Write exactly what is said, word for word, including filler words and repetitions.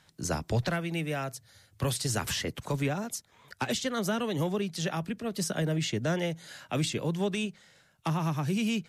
za potraviny viac, proste za všetko viac. A ešte nám zároveň hovoríte, že a pripravte sa aj na vyššie dane a vyššie odvody. Aha, hi, hi,